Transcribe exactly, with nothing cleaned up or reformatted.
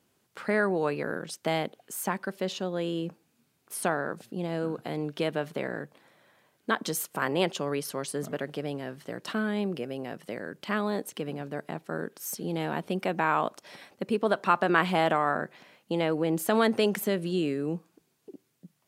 prayer warriors that sacrificially serve, you know, and give of their, not just financial resources, but are giving of their time, giving of their talents, giving of their efforts. You know, I think about the people that pop in my head are, you know, when someone thinks of you,